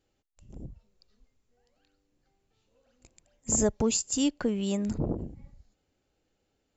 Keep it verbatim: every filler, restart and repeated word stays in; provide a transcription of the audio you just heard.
запусти квин